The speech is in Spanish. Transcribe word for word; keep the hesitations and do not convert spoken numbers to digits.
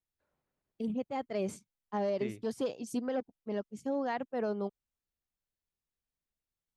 El G T A tres, a ver, Sí. yo sí, sí me lo, me lo quise jugar, pero no,